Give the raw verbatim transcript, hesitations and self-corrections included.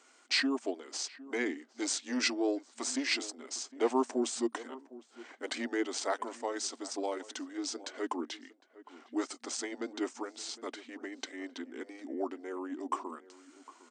cheerfulness, nay, his usual facetiousness, never forsook him, and he made a sacrifice of his life to his integrity, with the same indifference that he maintained in any ordinary occurrence.